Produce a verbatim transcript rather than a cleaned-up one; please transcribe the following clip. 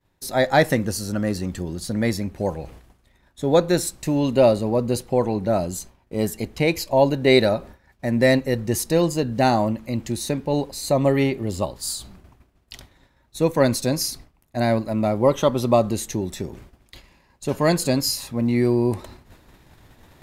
I, I think this is an amazing tool. It's an amazing portal. So what this tool does, or what this portal does, is it takes all the data and then it distills it down into simple summary results. So for instance, and, I, and my workshop is about this tool too. So for instance, when you